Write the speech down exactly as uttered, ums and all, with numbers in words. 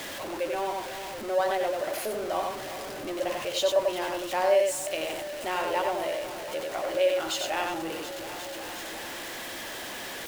como que no, no van a lo profundo, mientras que yo con mis amistades, eh, nada, hablamos de, de problemas, lloramos,